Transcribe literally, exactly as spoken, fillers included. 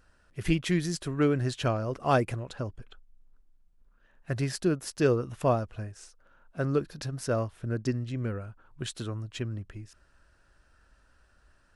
If he chooses to ruin his child, I cannot help it." And he stood still at the fireplace, and looked at himself in a dingy mirror which stood on the chimney-piece.